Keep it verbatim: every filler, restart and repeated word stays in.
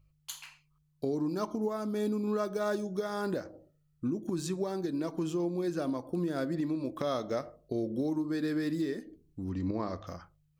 Olunaku lw'ameenunula ga Uganda lukuzibwa ng'ennaku z'omwezi amakumi abiri mu mukaaga ogw'olubereberye buli mwaka.